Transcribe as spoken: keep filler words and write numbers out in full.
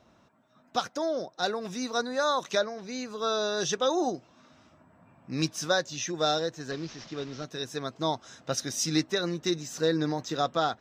Partons, allons vivre à New York, allons vivre euh, je sais pas où. Mitzvah Tishuv Haaretz, les amis, c'est ce qui va nous intéresser maintenant, parce que si l'éternité d'Israël ne mentira pas,